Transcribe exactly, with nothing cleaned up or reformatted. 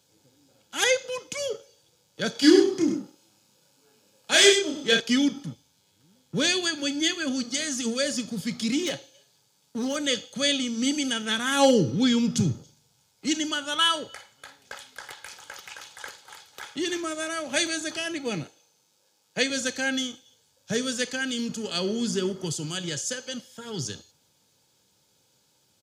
Aibu tu ya kiutu. Aibu ya kiutu. Wewe mwenyewe hujezi, huwezi kufikiria uone kweli mimi na dharau huyu mtu. Hii ni madharau. Hii ni madharau. Haiwezekani bwana. Haiwezekani. Haiwezekani mtu auze huko Somalia seven thousand